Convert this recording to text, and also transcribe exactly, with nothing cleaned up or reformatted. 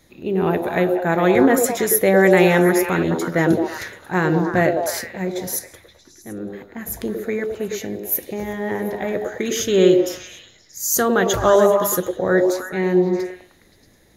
you know, I've, I've got all your messages there, and I am responding to them. Um, but I just am asking for your patience, and I appreciate so much all of the support and